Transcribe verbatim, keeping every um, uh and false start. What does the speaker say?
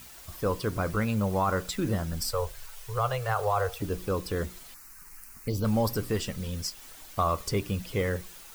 a filter by bringing the water to them. And so running that water through the filter is the most efficient means of taking care